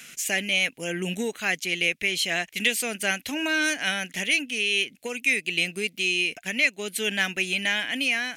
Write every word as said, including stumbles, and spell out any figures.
산에 룽구 카제레 페샤 딘더선잔 통마 다른기 고르규기 랭귀디 간에 고조 남바이나 아니야